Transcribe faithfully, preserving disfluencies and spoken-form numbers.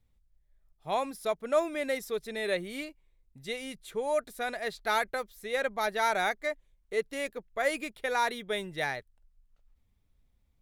हम सपनहुमे नहि सोचने रही जे ई छोट सन स्टार्टअप शेयर बाजारक एतेक पैघ खेलाड़ी बनि जायत।